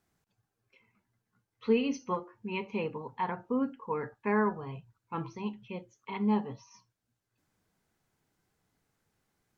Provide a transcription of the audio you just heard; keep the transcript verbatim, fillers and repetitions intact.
Please book me a table at a food court fairway from Saint Kitts and Nevis.